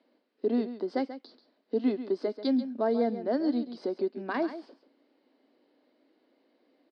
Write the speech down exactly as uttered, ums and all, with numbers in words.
Rupesekk. Rupesekken var gjerne en ryggsekk uten meis.